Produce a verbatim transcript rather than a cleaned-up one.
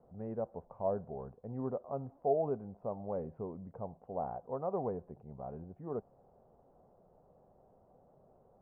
made up of cardboard and you were to unfold it in some way so it would become flat, or another way of thinking about it is if you were to